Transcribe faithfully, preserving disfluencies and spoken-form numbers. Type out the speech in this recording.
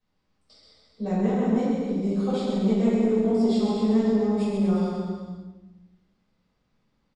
La même année, il décroche la médaille de bronze des championnats du monde juniors.